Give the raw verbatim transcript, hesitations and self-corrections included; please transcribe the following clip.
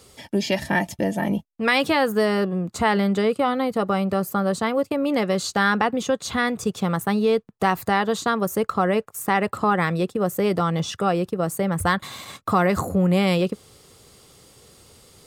روش خط بزنی. من یکی از چالنجایی که آنایتا با این داستان داشتم این بود که می نوشتم بعد میشد چند تیکه، مثلا یه دفتر داشتم واسه کار سر کارم، یکی واسه دانشگاه، یکی واسه مثلا کار خونه، یکی